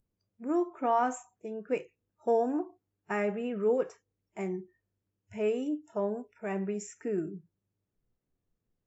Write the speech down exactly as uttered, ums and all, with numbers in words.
Blue Cross Thing Kwek Home, Ivy Road, and Pei Tong Primary School.